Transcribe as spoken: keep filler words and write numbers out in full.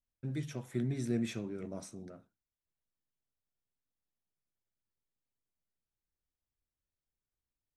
birçok filmi izlemiş oluyorum aslında.